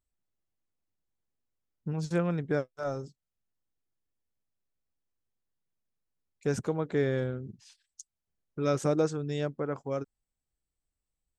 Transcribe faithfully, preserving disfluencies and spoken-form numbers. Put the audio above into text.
No sé, Olimpiadas, que es como que las salas se unían para jugar.